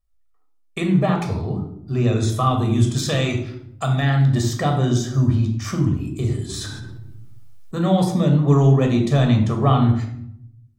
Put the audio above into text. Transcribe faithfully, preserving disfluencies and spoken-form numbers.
In battle, Leo's father used to say, a man discovers who he truly is. The Northmen were already turning to run,